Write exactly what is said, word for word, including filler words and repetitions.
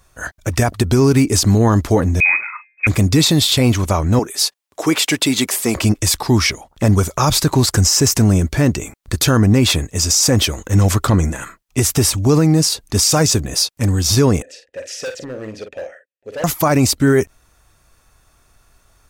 Adaptability is more important than when conditions change without notice. Quick strategic thinking is crucial, and with obstacles consistently impending, determination is essential in overcoming them. It's this willingness, decisiveness, and resilience that sets Marines apart. With our fighting spirit,